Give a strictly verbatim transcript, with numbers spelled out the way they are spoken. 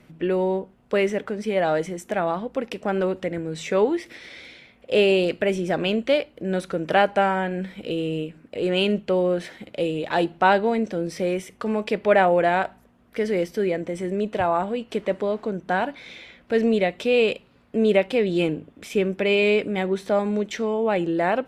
Lo puede ser considerado a veces trabajo, porque cuando tenemos shows, eh, precisamente nos contratan, eh, eventos, eh, hay pago, entonces como que por ahora que soy estudiante ese es mi trabajo. ¿Y qué te puedo contar? Pues mira que, mira que bien, siempre me ha gustado mucho bailar,